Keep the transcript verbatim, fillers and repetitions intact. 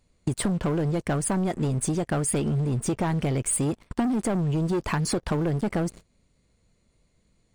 熱衷討論一九三一年至一九四五年之間嘅歷史，但係就唔願意坦率討論一九